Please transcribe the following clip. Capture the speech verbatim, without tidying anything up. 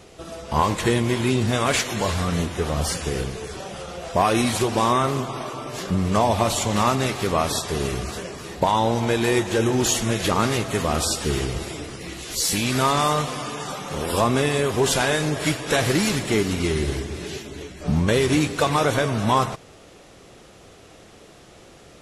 आंखें मिली हैं अश्क बहाने के वास्ते, पाई जुबान नौहा सुनाने के वास्ते, पांव मिले जलूस में जाने के वास्ते, सीना गमे हुसैन की तहरीर के लिए, मेरी कमर है मात